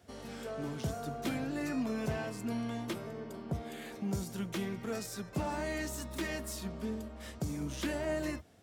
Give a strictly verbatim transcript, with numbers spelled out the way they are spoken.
Может, и были мы разными, но с другим просыпаясь, ответь себе, неужели